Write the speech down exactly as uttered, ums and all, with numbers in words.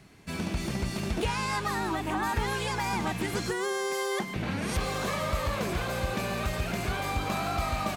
ゲームは変わる、夢は続く。